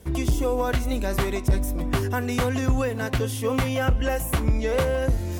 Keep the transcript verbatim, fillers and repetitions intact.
You show all these niggas where they text me, and the only way not to show me a blessing, yeah.